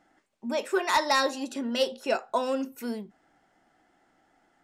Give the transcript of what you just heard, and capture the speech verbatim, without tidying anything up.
Which one allows you to make your own food?